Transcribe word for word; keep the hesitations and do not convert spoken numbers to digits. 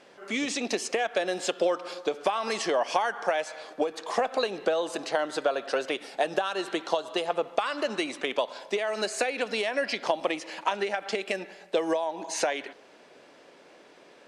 refusing to step in and support the families who are hard-pressed with crippling bills in terms of electricity, and that is because they have abandoned these people. They are on the side of the energy companies, and they have taken the wrong side.